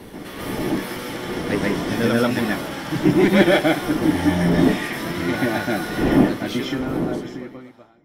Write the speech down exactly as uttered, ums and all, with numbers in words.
Ay, ano lang muna. Additional na